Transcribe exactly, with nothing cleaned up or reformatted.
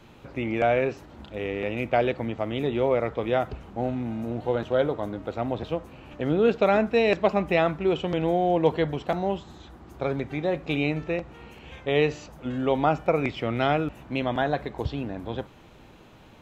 Actividades eh, en Italia con mi familia. Yo era todavía un, un jovenzuelo cuando empezamos eso. El menú de restaurante es bastante amplio, es un menú, lo que buscamos transmitir al cliente es lo más tradicional. Mi mamá es la que cocina, entonces